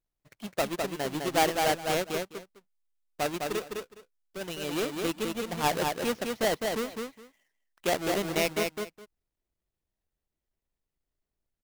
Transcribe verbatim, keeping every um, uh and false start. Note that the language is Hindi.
की पवित्र नदी के बारे में बात किया है। पवित्र तो नहीं है ये, लेकिन ये भारत के सबसे अच्छे क्या बोले नेट